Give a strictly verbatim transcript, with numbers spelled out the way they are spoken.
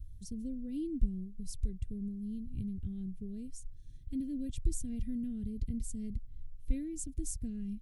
of the rainbow, whispered Tourmaline in an odd voice, and the witch beside her nodded and said, Fairies of the sky,